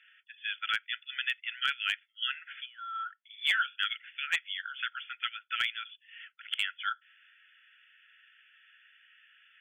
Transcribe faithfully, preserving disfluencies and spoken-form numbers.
is that I've implemented in my life, one for years now, about five years, ever since I was diagnosed with cancer.